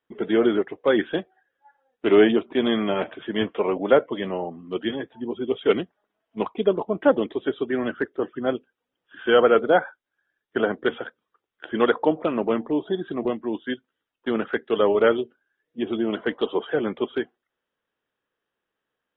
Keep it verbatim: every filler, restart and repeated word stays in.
competidores de otros países, pero ellos tienen abastecimiento regular porque no, no tienen este tipo de situaciones, nos quitan los contratos. Entonces eso tiene un efecto al final, si se va para atrás, que las empresas, si no les compran, no pueden producir, y si no pueden producir, tiene un efecto laboral y eso tiene un efecto social. Entonces,